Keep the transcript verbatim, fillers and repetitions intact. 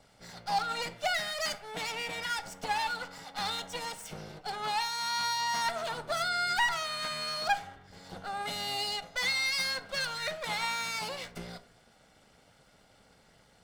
Oh, you got it, made it up, go. I just, whoa, whoa, remember me.